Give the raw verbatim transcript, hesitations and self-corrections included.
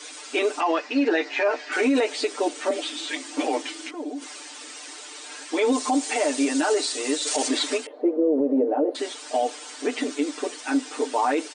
In our e-lecture, Pre-Lexical Processing Part two, we will compare the analysis of the speech signal with the analysis of written input and provide